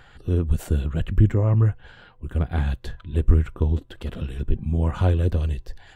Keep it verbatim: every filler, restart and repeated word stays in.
Uh, with the Retributor armor, we're going to add Liberator Gold to get a little bit more highlight on it.